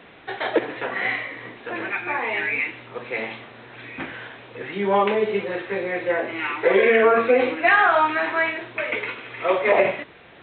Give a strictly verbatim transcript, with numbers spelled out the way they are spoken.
Okay. If you want me to, just figure it out. Are you going to sleep? No, I'm not going to sleep. Okay.